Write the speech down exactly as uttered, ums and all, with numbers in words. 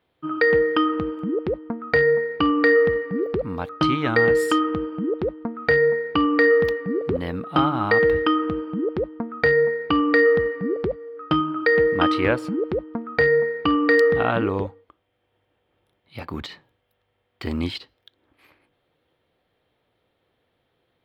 Matthias, nimm ab. Matthias? Hallo? Ja gut, denn nicht?